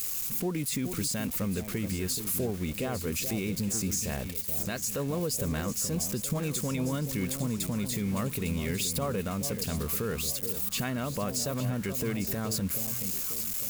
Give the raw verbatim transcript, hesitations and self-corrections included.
forty-two percent from the previous four-week average, the agency said. That's the lowest amount since the twenty twenty-one through twenty twenty-two marketing year started on September first. China bought seven hundred thirty thousand